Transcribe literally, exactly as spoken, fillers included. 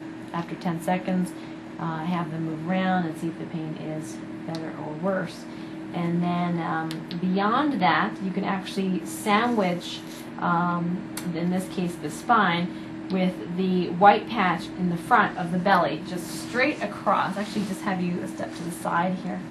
After ten seconds, uh, have them move around and see if the pain is better or worse. And then um, beyond that, you can actually sandwich, um, in this case the spine, with the white patch in the front of the belly, just straight across. Actually, just have you step to the side here.